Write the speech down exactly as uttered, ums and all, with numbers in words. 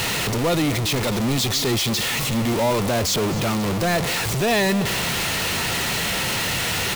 the weather. You can check out the music stations. You can do all of that, so download that. Then